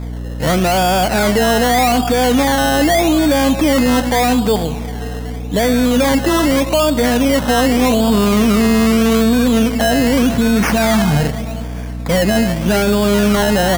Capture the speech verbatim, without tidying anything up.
وما أدراك ما ليلة القدر ليلة القدر خير من ألف شهر تنزل الملائكة